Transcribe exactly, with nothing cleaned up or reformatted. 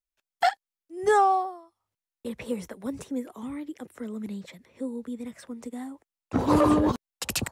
No! It appears that one team is already up for elimination. Who will be the next one to go?